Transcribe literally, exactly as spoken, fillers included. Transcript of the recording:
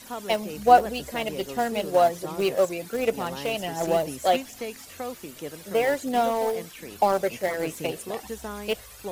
And what we kind of determined was, we, or we agreed upon, Shane and I, was, like, there's no arbitrary face mask.